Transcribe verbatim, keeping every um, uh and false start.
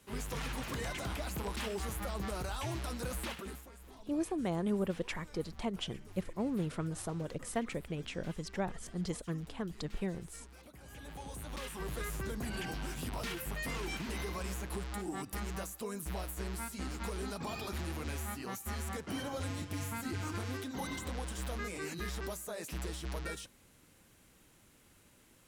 He was a man who would have attracted attention, if only from the somewhat eccentric nature of his dress and his unkempt appearance.